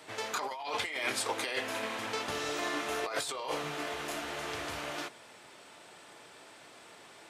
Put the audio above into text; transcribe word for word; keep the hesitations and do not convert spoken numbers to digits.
cover all the pins, okay, like so.